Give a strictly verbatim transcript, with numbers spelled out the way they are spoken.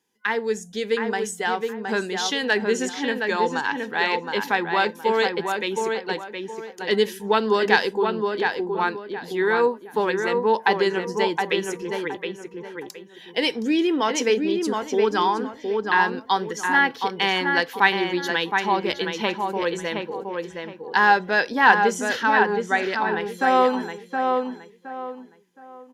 I was giving I myself was giving permission. Like, this is kind of like, girl math, kind of right? Girl math, if I right? work for if it, it's basically it, like, basic, like, and if one workout equal one workout equal one euro, for example, at the end of the day, it's basically free. Basically free. And it really motivated me to hold on, um, on the snack and like finally reach my target intake, for example. For example. Uh, but yeah, this is how I would write it on my phone.